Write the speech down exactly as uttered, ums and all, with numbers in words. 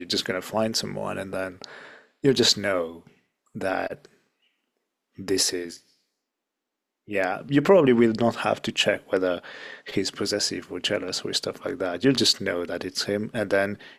You're just going to find someone, and then you'll just know that this is, yeah, you probably will not have to check whether he's possessive or jealous or stuff like that. You'll just know that it's him, and then